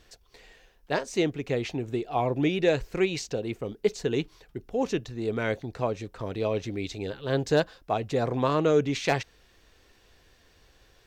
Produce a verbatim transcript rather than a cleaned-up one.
That's the implication of the Armida three study from Italy, reported to the American College of Cardiology meeting in Atlanta by Germano Di Sciascia.